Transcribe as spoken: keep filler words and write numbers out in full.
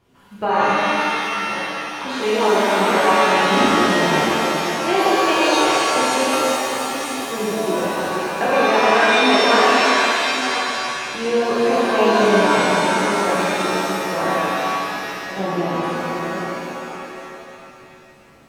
But we all remember that. It's okay. It's just we do it. Okay, you can make it and then